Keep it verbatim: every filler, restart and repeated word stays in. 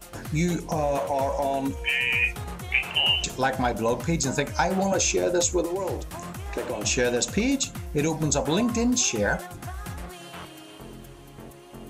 you uh, are on like my blog page and think, I want to share this with the world. Click on share this page. It opens up LinkedIn Share.